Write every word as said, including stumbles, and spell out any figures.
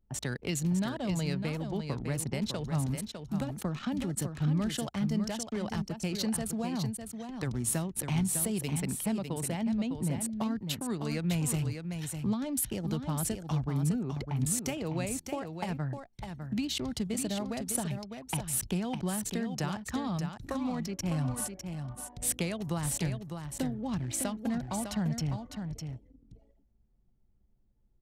is not only available for residential homes, but for hundreds of commercial and industrial applications as well. The results and savings in chemicals and maintenance are truly amazing. Limescale deposits are removed and stay away forever. Be sure to visit our website at scale blaster dot com for more details. Scale Blaster, the water softener alternative.